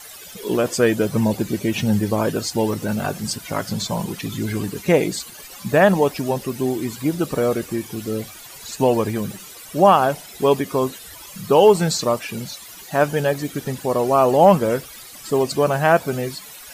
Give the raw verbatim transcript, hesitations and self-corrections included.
let's say that the multiplication and divide are slower than add and subtract and so on, which is usually the case, then what you want to do is give the priority to the slower unit. Why? Well, because those instructions have been executing for a while longer, so what's going to happen is